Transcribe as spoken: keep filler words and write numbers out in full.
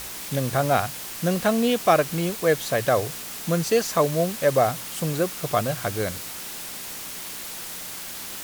नोंथाङा नोंथांनि पार्कनि वेबसाइटआव मोनसे सावमुं एबा सुंजोब होफानो हागोन।